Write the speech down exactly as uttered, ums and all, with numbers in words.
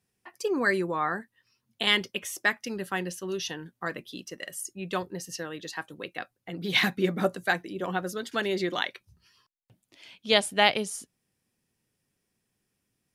Acting where you are and expecting to find a solution are the key to this. You don't necessarily just have to wake up and be happy about the fact that you don't have as much money as you'd like. Yes, that is